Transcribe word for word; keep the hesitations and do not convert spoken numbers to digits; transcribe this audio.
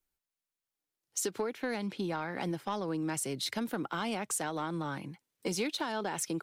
Support for N P R and the following message come from I X L Online. Is your child asking